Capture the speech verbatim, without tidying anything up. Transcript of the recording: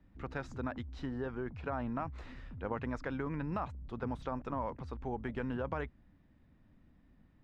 protesterna i Kiev och Ukraina. Det har varit en ganska lugn natt och demonstranterna har passat på att bygga nya barrikader